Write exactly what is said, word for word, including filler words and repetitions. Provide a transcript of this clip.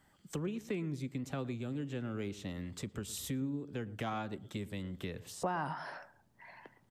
Three things you can tell the younger generation to pursue their God-given gifts. Wow.